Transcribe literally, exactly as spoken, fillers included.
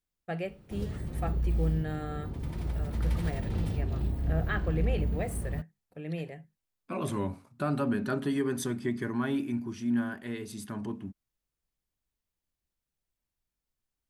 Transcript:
Spaghetti fatti con... eh, co- com'era? Come si chiama? Eh, ah, con le mele, può essere? Con le mele? Non lo so, tanto vabbè, tanto io penso che, che ormai in cucina eh, esista un po' tutto.